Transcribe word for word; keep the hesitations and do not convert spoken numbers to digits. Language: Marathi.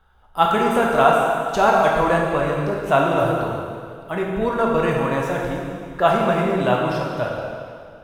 आकडीचा त्रास चार आठवड्यांपर्यंत चालू राहतो आणि पूर्ण बरे होण्यासाठी काही महिने लागू शकतात.